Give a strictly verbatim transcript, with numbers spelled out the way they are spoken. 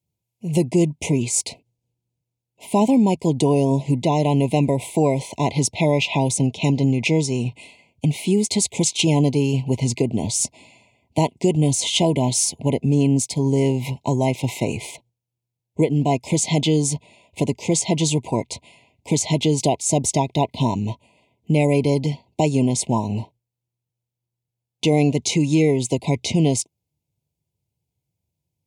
The Good Priest. Father Michael Doyle, who died on November fourth at his parish house in Camden, New Jersey, infused his Christianity with his goodness. That goodness showed us what it means to live a life of faith. Written by Chris Hedges for the Chris Hedges Report, chris hedges dot substack dot com. Narrated by Eunice Wong. During the two years the cartoonist